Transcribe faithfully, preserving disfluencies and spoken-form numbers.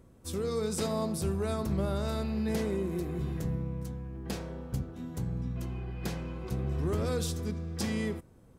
Threw his arms around my knee, brushed the tears